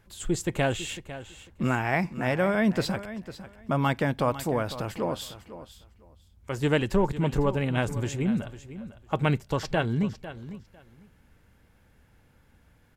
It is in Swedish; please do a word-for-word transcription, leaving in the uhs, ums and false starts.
Swiss the Cash? Nej, nej, det har jag inte sagt. Men man kan ju ta två hästars lås. Fast det är väldigt tråkigt om man tror att den ena hästen försvinner. Att man inte tar ställning.